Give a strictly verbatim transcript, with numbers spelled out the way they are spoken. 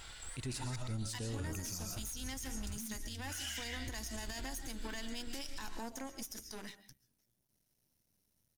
Algunas de sus oficinas administrativas fueron trasladadas temporalmente a otra estructura.